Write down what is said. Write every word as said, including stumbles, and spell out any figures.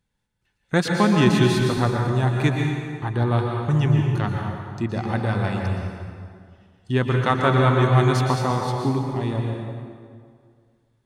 Respon Yesus terhadap penyakit adalah menyembuhkan, tidak ada lainnya. Ia berkata dalam Yohanes pasal sepuluh ayat